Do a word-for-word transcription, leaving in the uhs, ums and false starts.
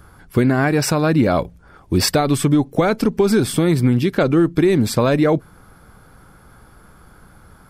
foi na área salarial. O estado subiu quatro posições no indicador prêmio salarial